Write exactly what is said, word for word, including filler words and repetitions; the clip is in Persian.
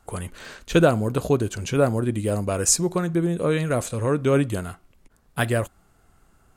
کنیم. چه در مورد خودتون چه در مورد دیگران بررسی بکنید ببینید آیا این رفتارها رو دارید یا نه. اگر